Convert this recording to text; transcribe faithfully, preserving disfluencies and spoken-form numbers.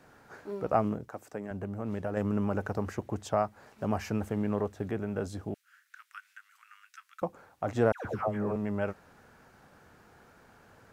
በጣም ከፍተኛ እንደሚሆን ሜዳ ላይ ምንም መለከተም ሽኩቻ ለማሸነፍ የሚኖረው ትግል እንደዚሁ ከባድ እንደሚሆን ነው የምንጠብቀው አልጄሪያ ከካሜሩን የሚመር